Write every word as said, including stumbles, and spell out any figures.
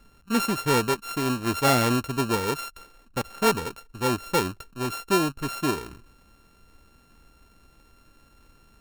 Missus Herbert seemed resigned to the worst, but Herbert, though faint, was still pursuing.